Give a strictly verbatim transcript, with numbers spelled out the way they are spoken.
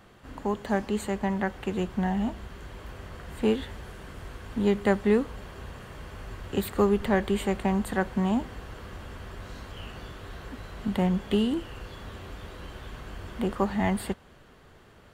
को thirty second रख के देखना है। फिर ये W, इसको भी थर्टी सेकंड्स रखने हैं। देन T, देखो हैंड से